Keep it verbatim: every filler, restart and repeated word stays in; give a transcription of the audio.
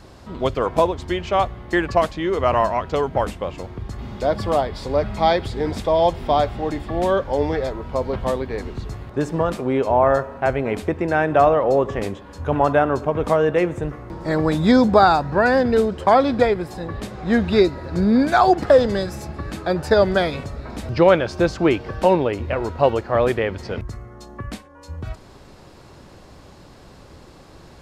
With the Republic Speed Shop, here to talk to you about our October parts special. That's right, select pipes installed five forty-four only at Republic Harley Davidson. This month we are having a fifty-nine dollar oil change. Come on down to Republic Harley Davidson. And when you buy a brand new Harley Davidson, you get no payments until May. Join us this week only at Republic Harley Davidson.